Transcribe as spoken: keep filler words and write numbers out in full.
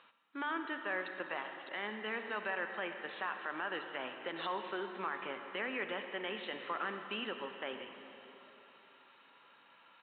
Mom deserves the best, and there's no better place to shop for Mother's Day than Whole Foods Market. They're your destination for unbeatable savings.